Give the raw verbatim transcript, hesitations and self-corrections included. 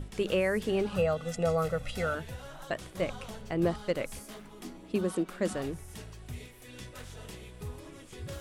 The air he inhaled was no longer pure, but thick and mephitic. He was in prison.